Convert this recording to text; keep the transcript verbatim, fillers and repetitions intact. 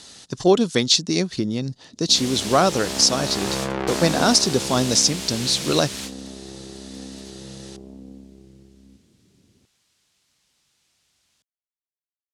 The porter ventured the opinion that she was rather excited, but when asked to define the symptoms related